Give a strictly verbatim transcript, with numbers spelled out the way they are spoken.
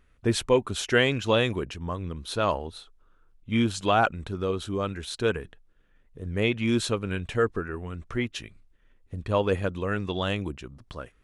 They spoke a strange language among themselves, used Latin to those who understood it, and made use of an interpreter when preaching, until they had learned the language of the place.